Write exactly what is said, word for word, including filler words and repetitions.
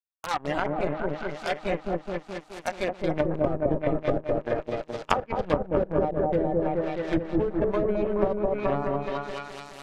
I mean, I can't, I can't, I can't see nothing about that. I'll give them a good money.